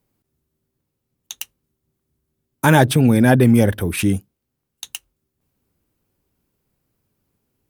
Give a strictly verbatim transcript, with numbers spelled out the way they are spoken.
Ana cin waina da miyar taushe.